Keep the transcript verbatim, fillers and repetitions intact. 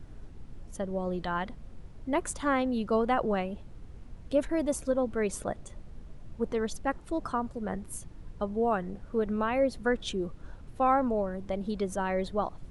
said Wally Dodd. "Next time you go that way, give her this little bracelet, with the respectful compliments of one who admires virtue far more than he desires wealth."